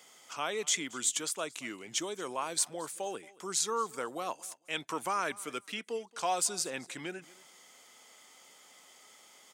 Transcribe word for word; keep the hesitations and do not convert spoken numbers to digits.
High achievers just like you enjoy their lives more fully, preserve their wealth, and provide for the people, causes, and community.